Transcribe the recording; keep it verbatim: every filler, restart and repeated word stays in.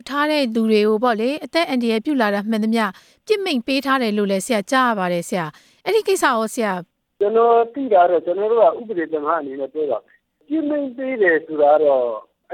ထားတဲ့သူတွေကိုပေါ့လေအသက်အန္တရာယ်ပြုလာတာမှန်သမျှပြစ်မိန့်ပေးထားတယ်လို့လည်းဆရာကြားရပါတယ်ဆရာအဲ့ဒီကိစ္စရောဆရာကျွန်တော်သိတာတော့ကျွန်တော်တို့ကဥပဒေသမားအနေနဲ့ပြောတာပြစ်မိန့်ပေးတယ်ဆိုတာတော့